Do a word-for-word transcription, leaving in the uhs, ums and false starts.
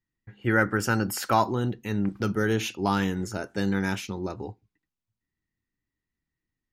He represented Scotland in the British Lions at the international level.